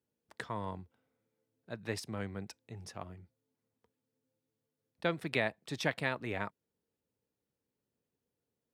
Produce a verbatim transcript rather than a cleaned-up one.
calm at this moment in time. Don't forget to check out the app